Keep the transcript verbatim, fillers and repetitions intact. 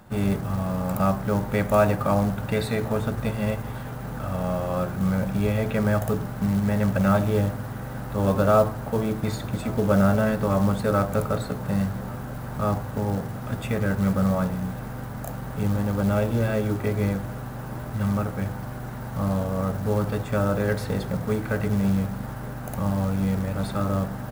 कि आप लोग पेपाल अकाउंट कैसे खोल सकते हैं। और ये है कि मैं ख़ुद मैंने बना लिया है, तो अगर आपको भी किस किसी को बनाना है तो आप मुझसे रब्ता कर सकते हैं, आपको अच्छे रेट में बनवा लेंगे। ये मैंने बना लिया है यूके के नंबर पे और बहुत अच्छा रेट से, इसमें कोई कटिंग नहीं है। और ये मेरा सारा